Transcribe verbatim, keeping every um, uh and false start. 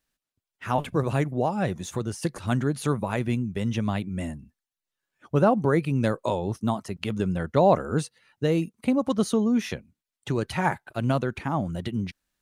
How to provide wives for the six hundred surviving Benjamite men. Without breaking their oath not to give them their daughters, they came up with a solution: to attack another town that didn't